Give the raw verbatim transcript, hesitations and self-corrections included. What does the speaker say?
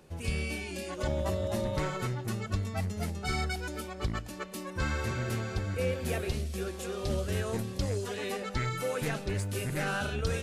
El día veintiocho de octubre voy a festejarlo en